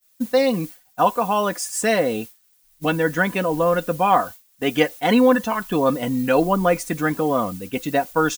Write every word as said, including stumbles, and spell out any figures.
thing alcoholics say when they're drinking alone at the bar. They get anyone to talk to them, and no one likes to drink alone. They get you that first